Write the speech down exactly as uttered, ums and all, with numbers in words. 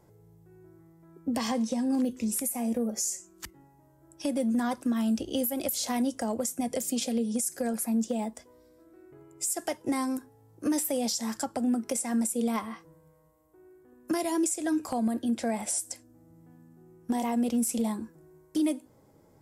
Bahagyang ngumiti si Cyrus. He did not mind even if Shanika was not officially his girlfriend yet. Sapat nang masaya siya kapag magkasama sila. Marami silang common interest. Marami rin silang pinag